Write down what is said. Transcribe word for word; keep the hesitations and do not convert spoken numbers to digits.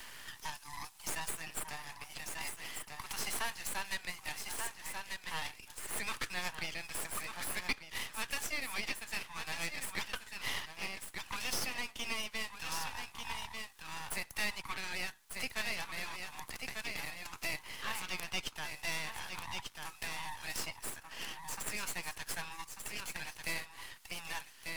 あのティサスインスターがいるんで、今年さんじゅうさんねんめになります。はい、すごく長くいるんですよ。私よりも入れさせる方が長いですが、えー、ごじゅっしゅうねん記念イベントは絶対にこれをやってからやめようと思ってからやめようで、それができたんで、それができたんで嬉しいです。卒業生がたくさん戻ってきてくれて、みんなで